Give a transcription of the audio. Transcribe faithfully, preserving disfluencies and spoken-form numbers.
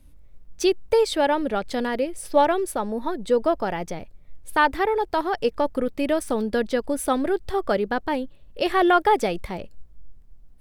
ଚିତ୍ତେଶ୍ୱରମ୍ ରଚନାରେ ସ୍ୱରମ୍ ସମୂହ ଯୋଗ କରାଯାଏ, ସାଧାରଣତଃ ଏକ କୃତିର ସୌନ୍ଦର୍ଯ୍ୟକୁ ସମୃଦ୍ଧ କରିବା ପାଇଁ ଏହା ଲଗାଯାଇଥାଏ ।